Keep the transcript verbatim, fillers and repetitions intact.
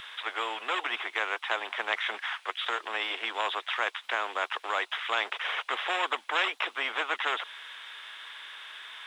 ago, nobody could get a telling connection, but certainly he was a threat down that right flank. Before the break, the visitors